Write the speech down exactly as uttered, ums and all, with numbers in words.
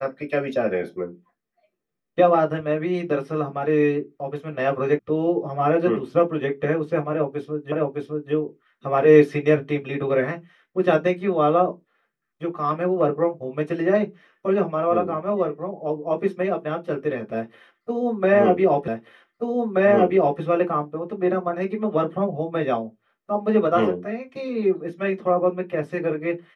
आपके क्या विचार है इसमें? क्या बात है। मैं भी दरअसल हमारे ऑफिस में नया प्रोजेक्ट, तो हमारा जो दूसरा प्रोजेक्ट है उससे हमारे ऑफिस में जो ऑफिस में जो हमारे सीनियर टीम लीड वगैरह हैं वो चाहते हैं कि वो वाला जो काम है वो वर्क फ्रॉम होम में चले जाए और जो हमारा वाला काम है वो वर्क फ्रॉम ऑफिस में ही अपने आप चलते रहता है। तो मैं अभी ऑफिस तो मैं अभी ऑफिस वाले काम पे हूँ, तो मेरा मन है कि मैं वर्क फ्रॉम होम में जाऊँ। तो आप मुझे बता सकते हैं कि इसमें थोड़ा बहुत मैं कैसे करके